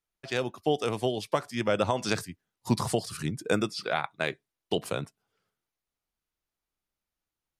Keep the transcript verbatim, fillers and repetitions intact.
helemaal kapot. En vervolgens pakt hij je bij de hand en zegt hij, goed gevochten vriend. En dat is, ja, nee, topvent.